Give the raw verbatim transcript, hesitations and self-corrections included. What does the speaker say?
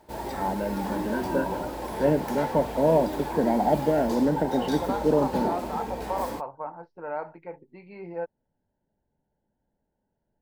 على المدرسة. فاهم ده ف- اه حصة الألعاب بقى، ولا أنت ما كانش ليك في الكورة وأنت؟ كنت قعدت قعدت اتمرن حرفيا. حصه الالعاب دي كانت بتيجي هي